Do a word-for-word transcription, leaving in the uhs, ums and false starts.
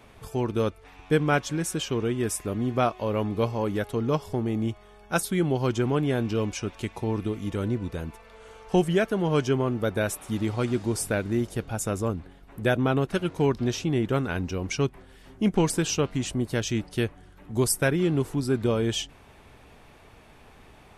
خرداد به مجلس شورای اسلامی و آرامگاه آیت الله خمینی از سوی مهاجمانی انجام شد که کرد و ایرانی بودند. هویت مهاجمان و دستگیری‌های گسترده‌ای که پس از آن در مناطق کردنشین ایران انجام شد، این پرسش را پیش می‌کشید که گستره نفوذ داعش